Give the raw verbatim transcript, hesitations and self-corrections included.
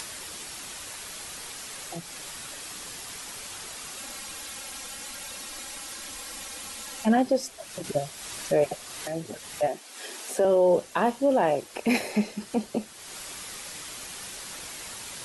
And I just, yeah, sorry, sorry, yeah. So I feel like